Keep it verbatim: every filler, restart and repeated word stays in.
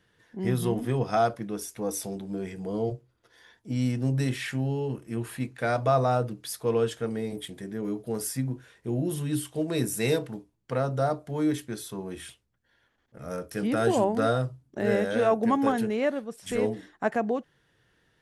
Uhum. resolveu rápido a situação do meu irmão e não deixou eu ficar abalado psicologicamente, entendeu? Eu consigo, eu uso isso como exemplo para dar apoio às pessoas, a Que tentar bom. ajudar, É, de é, alguma tentar de, maneira de você um- acabou.